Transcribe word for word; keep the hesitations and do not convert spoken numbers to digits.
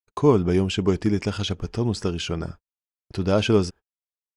הכל ביום שבו הטיל את לחש הפטרנוס לראשונה. התודעה שלו